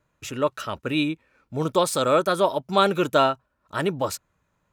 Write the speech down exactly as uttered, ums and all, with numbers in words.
आशिल्लो खापरी म्हूण तो सरळ ताचो अपमान करता आनी बसकेचे